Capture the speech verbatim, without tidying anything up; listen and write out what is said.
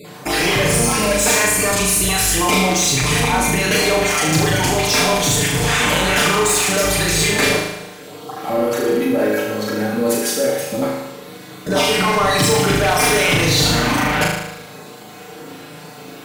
Slow motion, I still yo, with a roach motion. And the girls loves the shit. I don't know what it would be like, I was gonna have no expect, huh? Nothing I ain't talking about Spanish.